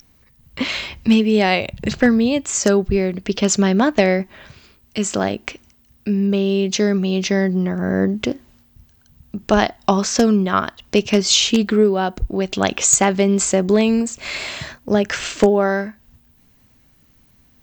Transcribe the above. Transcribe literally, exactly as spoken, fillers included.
Maybe I, for me, it's so weird because my mother is like major, major nerd, but also not, because she grew up with like seven siblings, like four